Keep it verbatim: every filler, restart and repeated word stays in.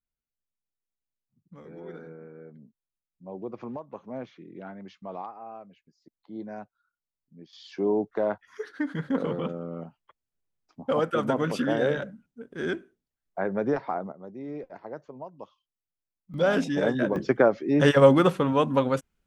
موجودة اهي. آه، موجودة في المطبخ ماشي، يعني مش ملعقة، مش بالسكينة، مش شوكة. آه، هو انت في ما بتاكلش المطبخ بيها اهي. يعني؟ ايه؟ أهي، ما دي ح- ما دي حاجات في المطبخ يعني، ماشي فاهم، يعني. وبمسكها في هي ايدي. موجودة في المطبخ بس.